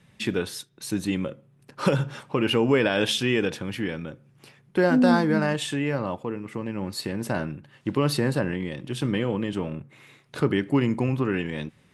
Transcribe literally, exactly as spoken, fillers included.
去的司司机们，或者说未来的失业的程序员们。对啊，大家原来嗯失业了，或者说那种闲散，也不能闲散人员，就是没有那种特别固定工作的人员，